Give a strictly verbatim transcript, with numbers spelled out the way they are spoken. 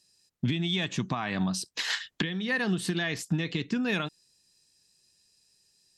vinječių pajamas premjerė nusileist neketina ir